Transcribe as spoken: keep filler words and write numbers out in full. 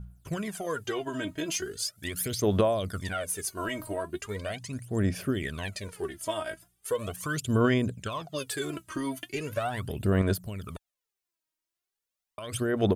twenty-four Doberman Pinschers, the official dog of the United States Marine Corps between nineteen forty-three and nineteen forty-five, from the first Marine dog platoon, proved invaluable during this point of the battle. Dogs were able to